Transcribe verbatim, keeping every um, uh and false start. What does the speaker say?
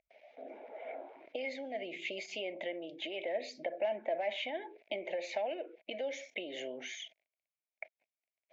És un edifici entre mitgeres de planta baixa, entresòl i dos pisos.